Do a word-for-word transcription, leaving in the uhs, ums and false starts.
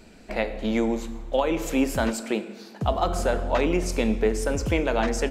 है use oil free sunscreen. अब अक्सर ऑयली स्किन पे सनस्क्रीन लगाने से